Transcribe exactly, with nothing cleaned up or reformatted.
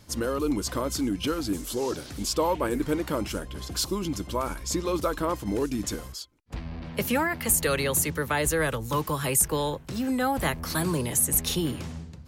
It's Maryland, Wisconsin, New Jersey, and Florida. Installed by independent contractors. Exclusions apply. See Lowe's dot com for more details. If you're a custodial supervisor at a local high school, you know that cleanliness is key.